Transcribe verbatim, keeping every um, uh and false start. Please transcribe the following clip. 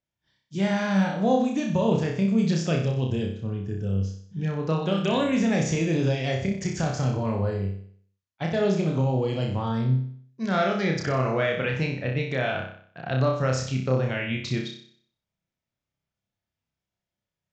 Yeah, well, we did both. I think we just like double dipped when we did those. Yeah, well, double. The, the only reason I say that is I, I think TikTok's not going away. I thought it was gonna go away like Vine. No, I don't think it's going away, but I think I think uh, I'd love for us to keep building our YouTube